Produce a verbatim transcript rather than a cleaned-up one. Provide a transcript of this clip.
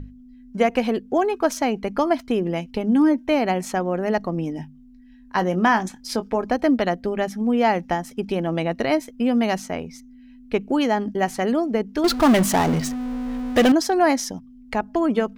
ya que es el único aceite comestible que no altera el sabor de la comida. Además, soporta temperaturas muy altas y tiene omega tres y omega seis, que cuidan la salud de tus comensales. Pero no solo eso, capullo